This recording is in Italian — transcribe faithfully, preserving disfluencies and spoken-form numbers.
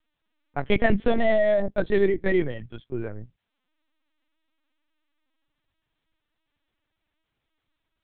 A che canzone facevi riferimento, scusami?